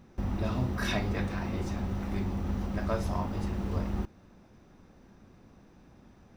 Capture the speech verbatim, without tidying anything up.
แล้วใครจะถ่ายให้ฉันคืนแล้วก็ซ้อมให้ฉันด้วย